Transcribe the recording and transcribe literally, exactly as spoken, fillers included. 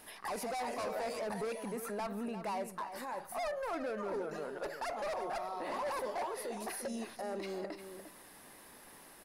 I should go and confess and break this lovely guy's heart. Oh no no no no no no. Also, also you see, um,